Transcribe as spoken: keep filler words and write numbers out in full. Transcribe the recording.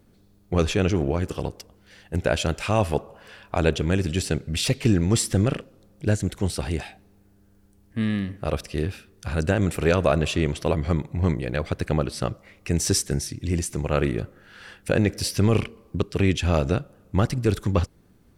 وهذا الشيء أنا أشوفه وايد غلط. أنت عشان تحافظ على جمالية الجسم بشكل مستمر لازم تكون صحيح. مم. عرفت كيف؟ احنا دائما في الرياضة عندنا شيء مصطلح مهم مهم يعني، أو حتى كمال الأجسام consistency اللي هي الاستمرارية. فإنك تستمر بالطريق هذا ما تقدر تكون به